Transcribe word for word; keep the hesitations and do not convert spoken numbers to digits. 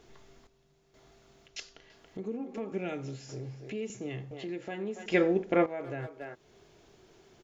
Группа «Градусы». Песня «Телефонистки рвут провода».